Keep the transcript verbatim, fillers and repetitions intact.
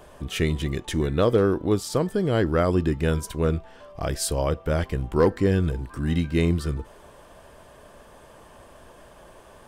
Changing it to another was something I rallied against when I saw it back in broken and greedy games in the